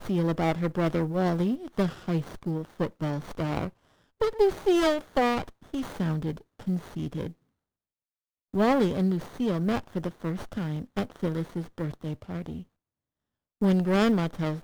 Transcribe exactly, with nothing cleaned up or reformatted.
Lucille about her brother Wally, the high school football star, but Lucille thought he sounded conceited. Wally and Lucille met for the first time at Phyllis's birthday party. When Grandma tells